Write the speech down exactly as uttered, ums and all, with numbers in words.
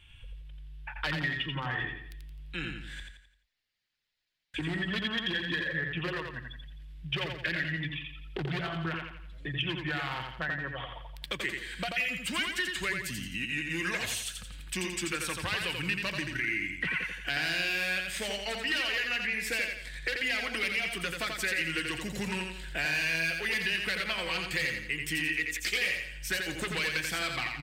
Ayetumaye. Mm. Community development, job and unity. Obiambra, Ethiopia, okay, but in twenty twenty, you, you lost to, to the surprise of Nipa Bibre. Uh, for Obia Oyena Green said, Ebi I would do any to the fact in the Jokukunu, uh, Oyen de Kredama one ten, it's clear, said Okubo Ebesaba.